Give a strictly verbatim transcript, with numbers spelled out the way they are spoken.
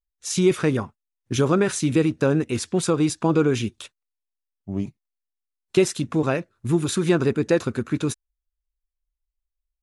Si effrayant. Je remercie Veritone et sponsorise Pandologique. Oui. Qu'est-ce qui pourrait, vous vous souviendrez peut-être que plutôt